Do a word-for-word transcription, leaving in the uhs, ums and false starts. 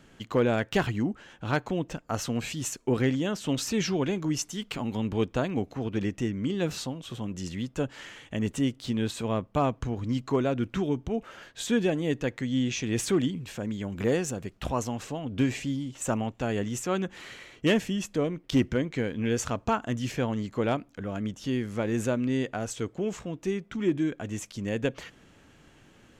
Nicolas Cariou raconte à son fils Aurélien son séjour linguistique en Grande-Bretagne au cours de l'été mille neuf cent soixante-dix-huit. Un été qui ne sera pas pour Nicolas de tout repos. Ce dernier est accueilli chez les Soli, une famille anglaise avec trois enfants, deux filles, Samantha et Alison, et un fils, Tom, qui est punk, ne laissera pas indifférent Nicolas. Leur amitié va les amener à se confronter tous les deux à des skinheads.